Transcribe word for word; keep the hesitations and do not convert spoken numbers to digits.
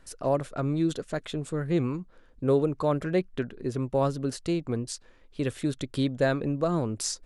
Out of amused affection for him, no one contradicted his impossible statements. He refused to keep them in bounds.